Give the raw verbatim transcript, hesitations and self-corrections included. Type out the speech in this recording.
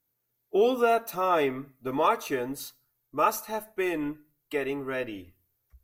All that time the Martians must have been getting ready.